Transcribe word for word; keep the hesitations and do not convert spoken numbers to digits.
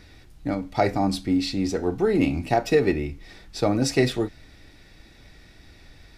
you know, python species that we're breeding in captivity. So in this case, we're